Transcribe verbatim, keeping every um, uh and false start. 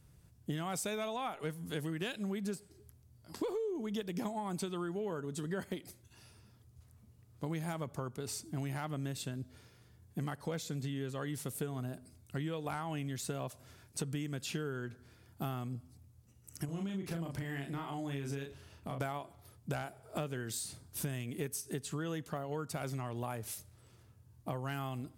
You know, I say that a lot. If, if we didn't, we just, woohoo, we get to go on to the reward, which would be great. But we have a purpose and we have a mission. And my question to you is, are you fulfilling it? Are you allowing yourself to be matured? Um, and when we become a parent, not only is it about that others thing, it's it's really prioritizing our life around